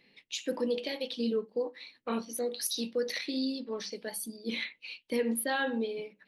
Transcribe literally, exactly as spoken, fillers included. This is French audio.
Tu peux connecter avec les locaux en faisant tout ce qui est poterie. Bon, je sais pas si t'aimes ça, mais